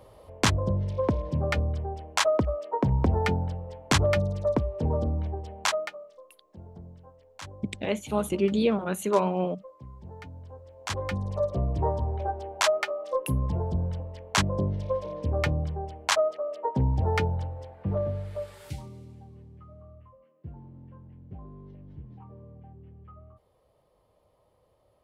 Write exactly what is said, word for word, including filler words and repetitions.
Ouais, c'est bon, c'est le lion, c'est bon.